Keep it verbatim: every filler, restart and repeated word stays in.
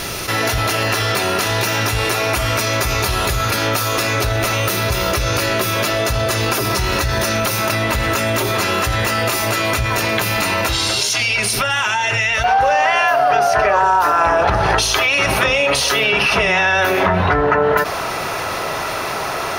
She's fighting with the sky. She thinks she can.